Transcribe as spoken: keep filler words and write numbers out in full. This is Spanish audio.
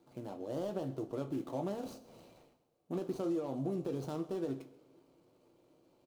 página web, en tu propio e-commerce. Un episodio muy interesante del que